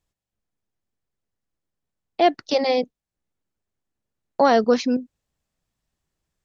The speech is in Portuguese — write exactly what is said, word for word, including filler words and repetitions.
É pequena. Ué, eu gosto muito.